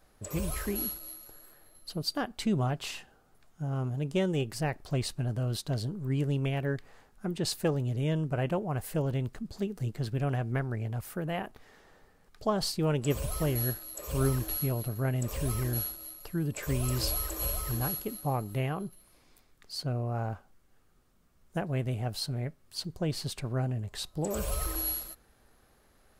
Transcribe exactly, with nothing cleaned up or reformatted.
Hay tree. So it's not too much. Um, and again, the exact placement of those doesn't really matter. I'm just filling it in, but I don't want to fill it in completely because we don't have memory enough for that. Plus, you want to give the player room to be able to run in through here, through the trees, and not get bogged down. So uh, that way they have some, some places to run and explore.